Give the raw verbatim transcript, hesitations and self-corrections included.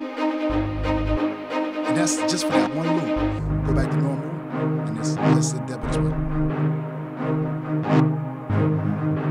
And that's just for that one loop. Go back to normal, and it's just a debit as well.